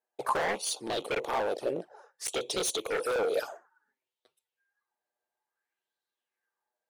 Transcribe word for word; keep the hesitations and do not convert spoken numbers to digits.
Across Micropolitan Statistical Area.